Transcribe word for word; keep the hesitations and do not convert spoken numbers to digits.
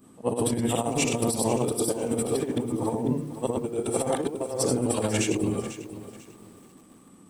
Und die Nachbestandsrolle ist eine Vertretung bekommen, aber de facto war es eine freie Stunde.